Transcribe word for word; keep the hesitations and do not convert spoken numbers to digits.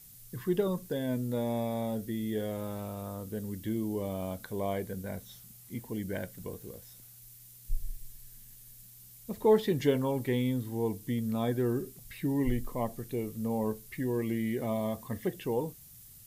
If we don't, then uh, the uh, then we do uh, collide, and that's equally bad for both of us. Of course, in general, games will be neither purely cooperative nor purely uh, conflictual.